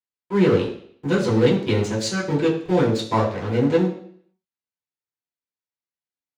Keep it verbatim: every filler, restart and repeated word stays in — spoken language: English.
Really, those Olympians have certain good points, Barton, in them.